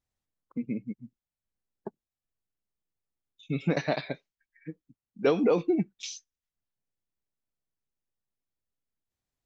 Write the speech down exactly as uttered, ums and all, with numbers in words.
Đúng, đúng.